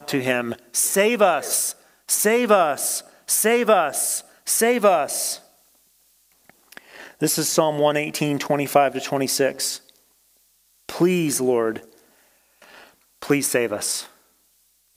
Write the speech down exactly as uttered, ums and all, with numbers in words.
to him, "Save us, save us, save us, save us." This is Psalm one eighteen, twenty-five to twenty-six. Please, Lord, please save us.